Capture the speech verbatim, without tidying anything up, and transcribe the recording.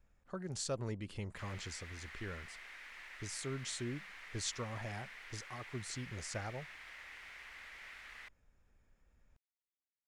Hargan suddenly became conscious of his appearance. His serge suit, his straw hat, his awkward seat in the saddle.